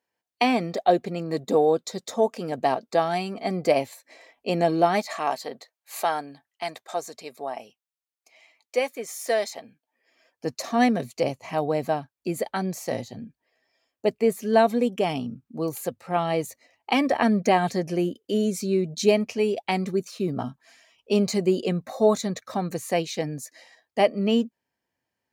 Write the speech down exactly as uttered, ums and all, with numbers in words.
and opening the door to talking about dying and death in a light-hearted, fun and positive way. Death is certain. The time of death, however, is uncertain. But this lovely game will surprise and undoubtedly ease you gently and with humour into the important conversations that need